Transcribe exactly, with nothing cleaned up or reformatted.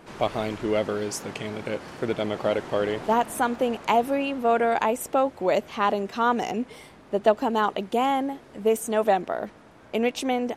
behind whoever is the candidate for the Democratic Party. That's something every voter I spoke with had in common, that they'll come out again this November. In Richmond,